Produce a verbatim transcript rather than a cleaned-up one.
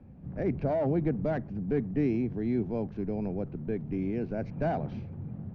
Hey, Tall, when we get back to the Big D, for you folks who don't know what the Big D is, that's Dallas.